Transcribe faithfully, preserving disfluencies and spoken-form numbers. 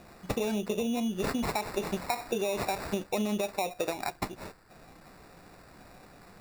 den geringen wissenschaftlichen Fachgesellschaften und in der Fortbildung aktiv.